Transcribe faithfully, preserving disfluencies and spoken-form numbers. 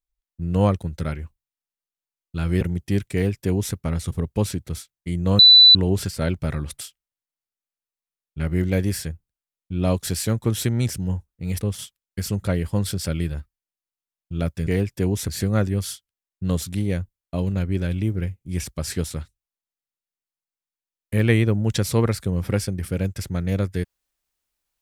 No al contrario. La vida es permitir que Él te use para sus propósitos y no lo uses a Él para los tuyos. La Biblia dice, la obsesión con sí mismo en estos es un callejón sin salida. La atención que Él te use a Dios nos guía a una vida libre y espaciosa. He leído muchas obras que me ofrecen diferentes maneras de